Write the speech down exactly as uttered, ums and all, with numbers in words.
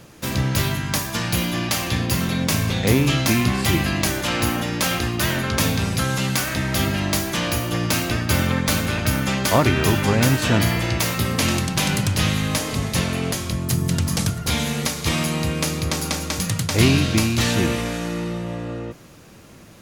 A B C. Audio Brand Center. A B C.